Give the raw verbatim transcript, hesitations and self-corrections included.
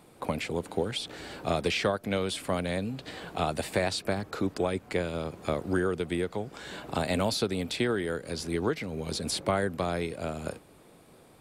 sequential, of course. Uh, the shark nose front end, uh, the fastback coupe-like uh, uh, rear of the vehicle, uh, and also the interior, as the original was, inspired by uh,